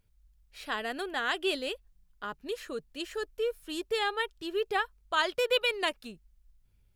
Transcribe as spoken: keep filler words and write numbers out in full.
সারানো না গেলে আপনি সত্যি সত্যিই ফ্রিতে আমার টিভিটা পাল্টে দেবেন নাকি?